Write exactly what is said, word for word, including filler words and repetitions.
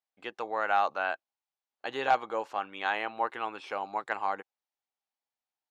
get the word out that I did have a GoFundMe. I am working on the show. I'm working hard.